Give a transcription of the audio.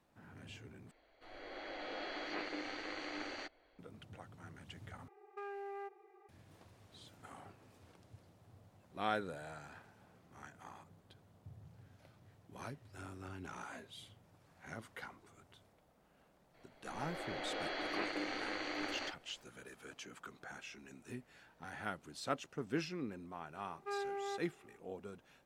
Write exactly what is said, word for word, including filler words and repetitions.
I should inf- and pluck my magic gum. So, lie there, my art. Wipe thou thine eyes, have comfort. The direful spectacle which touched the very virtue of compassion in thee, I have with such provision in mine art so safely ordered